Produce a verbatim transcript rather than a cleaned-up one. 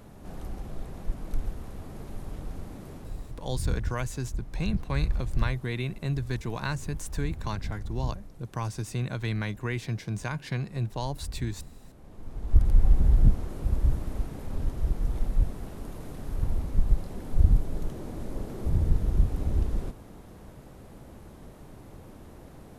Also addresses the pain point of migrating individual assets to a contract wallet. The processing of a migration transaction involves two steps.